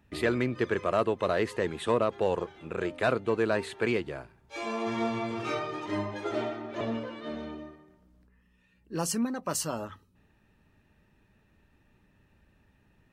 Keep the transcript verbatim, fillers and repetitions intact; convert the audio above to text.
Especialmente preparado para esta emisora por Ricardo de la Espriella. La semana pasada